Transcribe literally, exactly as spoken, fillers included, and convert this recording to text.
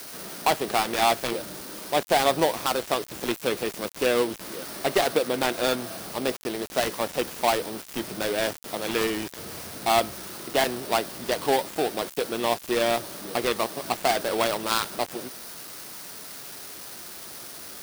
I think I am, yeah. I think, yeah. like I say, I've not had a chance to fully showcase my skills. Yeah. I get a bit of momentum. I make a silly mistake. I take a fight on stupid notice and I lose. Um, again, like you get caught, fought Mike Shipman last year. Yeah. I gave up a fair bit of weight on that. That's what